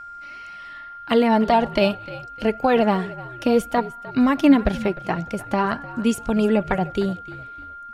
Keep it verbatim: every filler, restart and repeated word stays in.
Al levantarte, recuerda que esta máquina perfecta que está disponible para ti